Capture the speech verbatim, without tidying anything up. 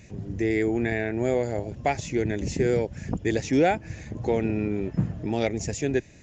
de un nuevo espacio en el liceo de la ciudad, con modernización de